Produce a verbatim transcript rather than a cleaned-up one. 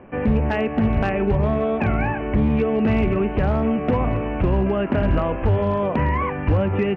你爱不爱我？你有没有想过做我的老婆？我觉